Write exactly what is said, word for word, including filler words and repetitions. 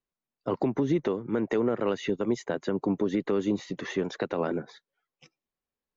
El compositor manté una relació d'amistats amb compositors i institucions catalanes.